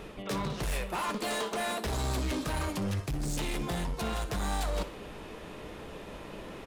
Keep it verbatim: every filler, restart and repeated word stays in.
Entonces, ¿pa' qué preguntan si me